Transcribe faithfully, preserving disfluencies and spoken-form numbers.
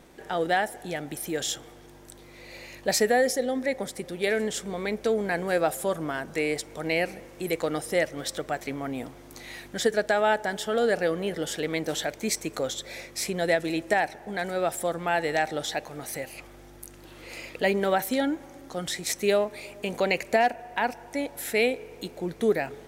audaz y ambicioso. Las edades del hombre constituyeron en su momento una nueva forma de exponer y de conocer nuestro patrimonio. No se trataba tan solo de reunir los elementos artísticos, sino de habilitar una nueva forma de darlos a conocer. La innovación consistió en conectar arte, fe y cultura,